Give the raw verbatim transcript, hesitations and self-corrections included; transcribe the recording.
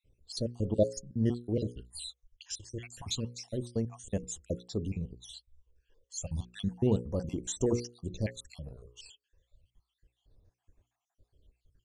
Some had left new residents, except for some trifling offense of tribunals. Some had been ruined by the extortion of the tax gatherers.